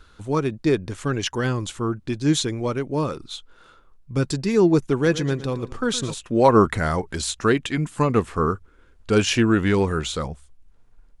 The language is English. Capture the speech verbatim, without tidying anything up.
of what it did to furnish grounds for deducing what it was. But to deal with the regiment on the personal... Water cow is straight in front of her. Does she reveal herself?